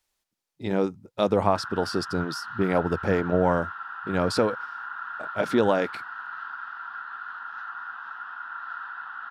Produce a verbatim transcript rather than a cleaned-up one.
you know, other hospital systems being able to pay more, you know. So I feel like